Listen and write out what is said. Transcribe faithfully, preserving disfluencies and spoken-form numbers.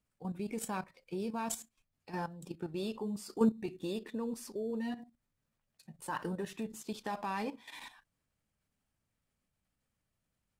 Und wie gesagt, EWAS, ähm, die Bewegungs- und Begegnungsrune, unterstützt dich dabei.